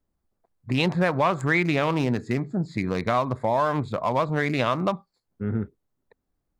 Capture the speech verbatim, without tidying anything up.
the internet was really only in its infancy. Like all the forums, I wasn't really on them. Mm-hmm.